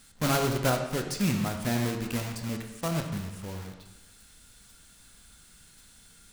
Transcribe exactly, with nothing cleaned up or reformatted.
When I was about thirteen, my family began to make fun of me for it.